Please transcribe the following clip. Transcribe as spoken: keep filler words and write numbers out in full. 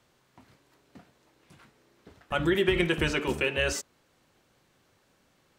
I'm really big into physical fitness.